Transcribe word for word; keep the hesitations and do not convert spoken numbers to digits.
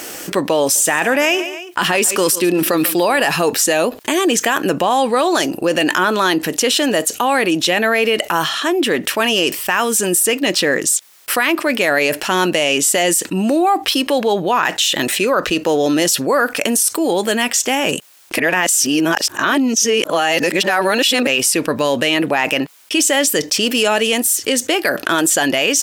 Super Bowl Saturday? A high school student from Florida hopes so. And he's gotten the ball rolling with an online petition that's already generated one hundred twenty-eight thousand signatures. Frank Regari of Palm Bay says more people will watch and fewer people will miss work and school the next day. Super Bowl bandwagon. He says the T V audience is bigger on Sundays